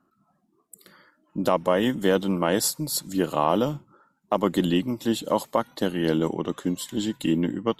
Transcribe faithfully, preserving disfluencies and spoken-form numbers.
Dabei werden meistens virale, aber gelegentlich auch bakterielle oder künstliche Gene übertragen.